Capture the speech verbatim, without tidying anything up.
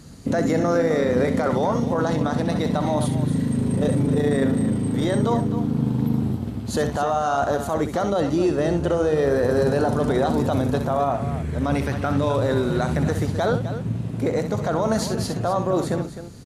Está lleno de, de carbón por las imágenes que estamos eh, eh, viendo. Se estaba eh, fabricando allí dentro de, de, de la propiedad. Justamente estaba manifestando el agente fiscal que estos carbones se, se estaban produciendo